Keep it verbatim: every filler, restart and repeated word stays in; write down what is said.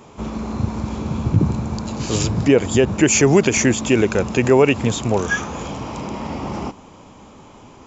сбер, я теще вытащу из телека, ты говорить не сможешь.